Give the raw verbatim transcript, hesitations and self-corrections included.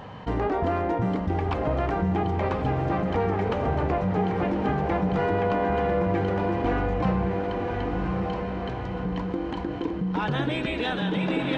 Anani, anani, anani.